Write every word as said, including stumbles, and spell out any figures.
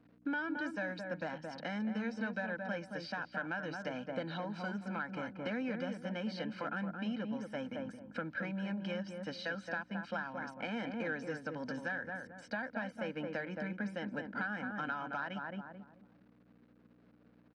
Mom deserves the best, and there's no better place to shop for Mother's Day than Whole Foods Market. They're your destination for unbeatable savings, from premium gifts to show-stopping flowers and irresistible desserts. Start by saving thirty-three percent with Prime on all body